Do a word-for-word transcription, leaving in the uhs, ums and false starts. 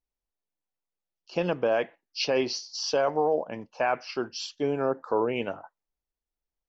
Kennebec chased several and captured schooner "Carina".